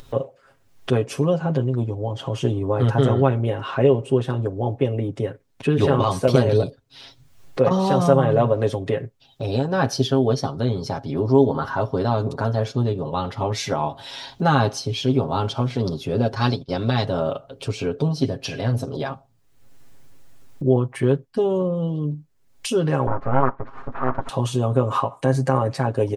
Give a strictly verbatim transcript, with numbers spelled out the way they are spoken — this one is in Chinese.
对，除了它的那个永旺超市以外，它在嗯哼，外面还有做像永旺便利店，就是像 永旺 Seven 便 Eleven，利。对，像 Seven 哦，Eleven 那种店。哎，那其实我想问一下，比如说我们还回到你刚才说的永旺超市哦，那其实永旺超市，你觉得它里边卖的就是东西的质量怎么样？我觉得质量我当然比它的超市要更好，但是当然价格也